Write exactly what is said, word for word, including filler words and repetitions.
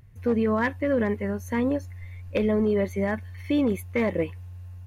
Estudió arte durante dos años en la Universidad Finisterre.